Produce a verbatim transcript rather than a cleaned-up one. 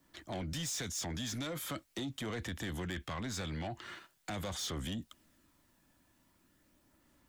en dix-sept cent dix-neuf et qui aurait été volé par les Allemands à Varsovie